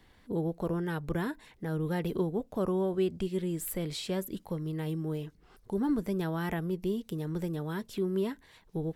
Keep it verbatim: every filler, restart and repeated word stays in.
Gũgũkorwo na mbura na ũrugarĩ ũgũkorwo wĩ degrees Celsius ikũmi na imwe. Kuma mũthenya wa Aramithi kinya mũthenya wa Kiumia